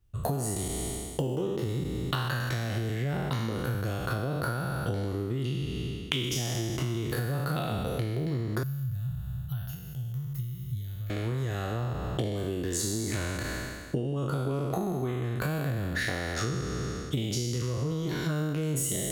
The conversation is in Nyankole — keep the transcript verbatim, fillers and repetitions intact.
Omukozi ow'ote akatahirira amaka ga Kabaka omu Lubiri ekyareetiire Kabaka omukungu omu Uganda ati owote yaaba niwe yaaba omwebembezi w'eihanga. Omu mwaka gwa rukumi rwenda nkaaga na mushanju engenderwaho y'eihanga ensya